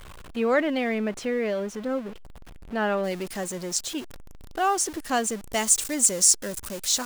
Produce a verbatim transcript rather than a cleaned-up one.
The ordinary material is adobe, not only because it is cheap, but also because it best resists earthquake shock.